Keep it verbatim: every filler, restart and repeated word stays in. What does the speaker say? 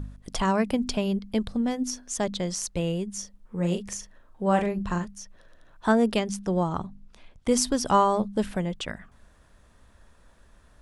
The tower contained implements such as spades, rakes, watering pots, hung against the wall. This was all the furniture.